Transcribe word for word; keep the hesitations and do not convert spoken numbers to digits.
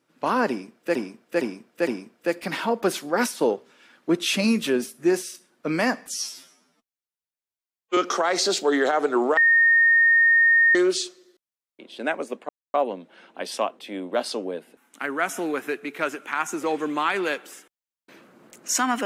body that, that, that, that can help us wrestle with changes this immense. A crisis where you're having to wrestle. And that was the problem I sought to wrestle with. I wrestle with it because it passes over my lips. Some of